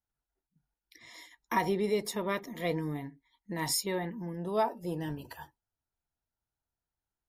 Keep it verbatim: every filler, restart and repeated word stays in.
Adibidetxo bat genuen: nazioen mundua dinamika.